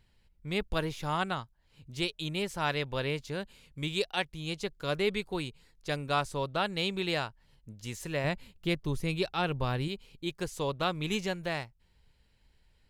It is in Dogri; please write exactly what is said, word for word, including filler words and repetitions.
में परेशान आं जे इ'नें सारे ब'रें च मिगी हट्टियें च कदें बी कोई चंगा सौदा नेईं मिलेआ जिसलै के तुसें गी हर बारी इक सौदा मिली जंदा ऐ।